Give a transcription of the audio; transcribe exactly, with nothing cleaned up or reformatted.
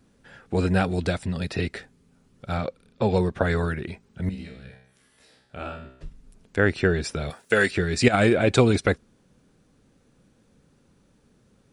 well, then that will definitely take uh, a lower priority immediately. Uh, very curious, though. Very curious. Yeah, I, I totally expect